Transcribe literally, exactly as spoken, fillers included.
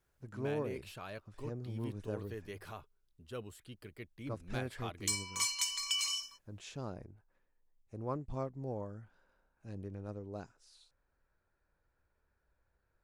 मैंने एक शायक को टीवी तोड़ते देखा जब उसकी क्रिकेट टीम मैच हार गई. And shine in one part more and in another less.